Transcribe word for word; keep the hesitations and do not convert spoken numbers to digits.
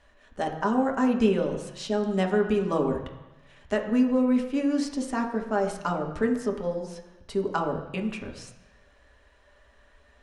that our ideals shall never be lowered, that we will refuse to sacrifice our principles to our interests,